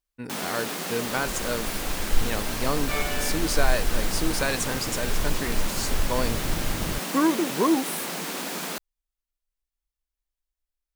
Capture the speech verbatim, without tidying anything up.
Our the amounts of, you know, young suicide, like suicide attempts inside this country is just going through the roof.